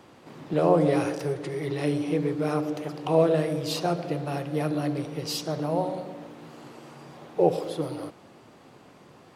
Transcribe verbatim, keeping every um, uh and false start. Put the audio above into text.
لا یحتاج الیه به وقت قال عیسی ابن مریم علیه السلام اخزنون.